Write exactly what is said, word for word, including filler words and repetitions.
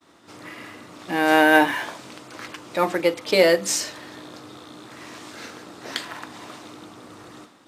Uh, don't forget the kids.